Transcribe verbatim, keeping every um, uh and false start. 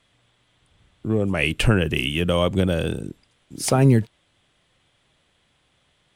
ruin my eternity. You know, I'm going to sign your